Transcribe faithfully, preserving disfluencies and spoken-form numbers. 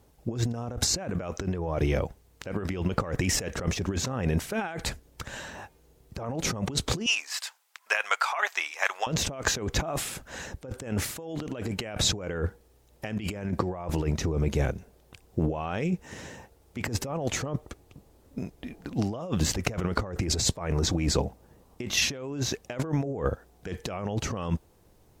was not upset about the new audio that revealed McCarthy said Trump should resign. In fact, Donald Trump was pleased that McCarthy had once talked so tough, but then folded like a Gap sweater and began groveling to him again. Why? Because Donald Trump loves that Kevin McCarthy is a spineless weasel. It shows ever more that Donald Trump